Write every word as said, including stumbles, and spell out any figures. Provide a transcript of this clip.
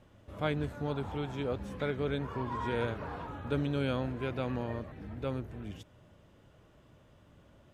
Fajnych młodych ludzi od Starego Rynku, gdzie dominują, wiadomo, domy publiczne.